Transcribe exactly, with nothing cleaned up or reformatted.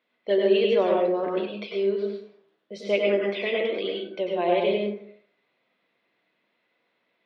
The leaves are bluntly toothed, the segment alternately divided.